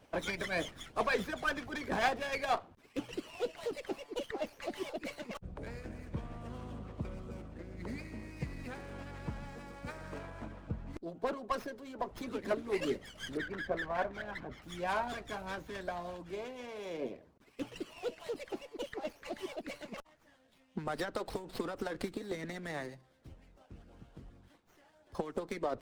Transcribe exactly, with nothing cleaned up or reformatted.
Market में, अब ऐसे पानी पूरी खाया जाएगा। ऊपर ऊपर से तो ये बच्ची निकल लोगे, लेकिन सलवार में हथियार कहाँ से लाओगे? मजा तो खूबसूरत लड़की की लेने में है, फोटो की बात